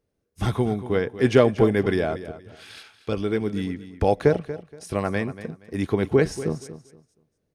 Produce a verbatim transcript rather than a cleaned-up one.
ma comunque è già un po' inebriato. Parleremo di poker, stranamente, e di come questo